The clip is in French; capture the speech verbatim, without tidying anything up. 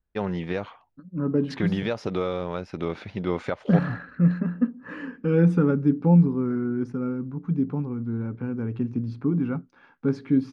Et en hiver? Euh, bah, du Parce que coup, c- l'hiver, ça doit, ouais, ça doit, il doit faire froid. Euh, ça va dépendre, euh, ça va beaucoup dépendre de la période à laquelle tu es dispo déjà. Parce que